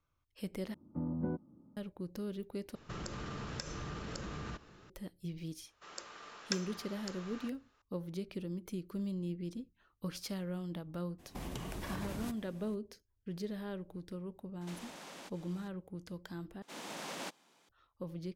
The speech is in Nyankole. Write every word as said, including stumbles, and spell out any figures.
hetera ruguuto rurikwetwa ibiri hindukira hari buryo ovuge kilomita ikumi n'ibiri ohikya roundabout aha roundabout rugira aha ruguuto rw'okubanza oguma aha ruguuto Kampala ovuge